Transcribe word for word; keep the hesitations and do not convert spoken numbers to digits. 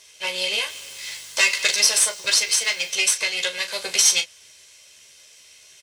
Vanielia? Tak, pretože sa poprosím, aby ste nám netlieskali rovnako, ako by ste